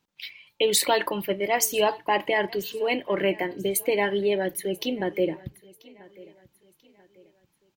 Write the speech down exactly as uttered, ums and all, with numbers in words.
Euskal Konfederazioak parte hartu zuen horretan, beste eragile batzuekin batera.